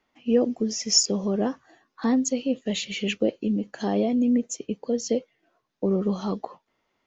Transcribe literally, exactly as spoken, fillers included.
yo guzisohora hanze hifashishijwe imikaya n'imitsi ikoze uru ruhago